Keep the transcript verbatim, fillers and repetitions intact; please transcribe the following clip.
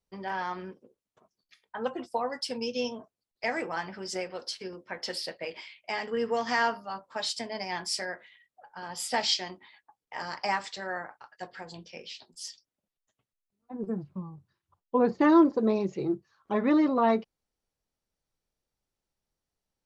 And um, I'm looking forward to meeting everyone who's able to participate. And we will have a question and answer uh, session uh, after the presentations. Wonderful. Well, it sounds amazing. I really like